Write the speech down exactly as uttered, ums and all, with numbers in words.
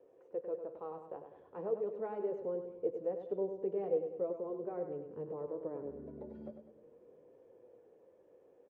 to cook the pasta. I hope you'll try this one. It's vegetable spaghetti for Oklahoma Gardening. I'm Barbara Brown.